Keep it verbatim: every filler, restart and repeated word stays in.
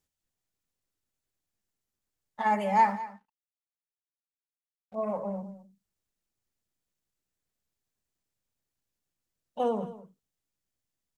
À thế à? Ồ, ồ. Ừ.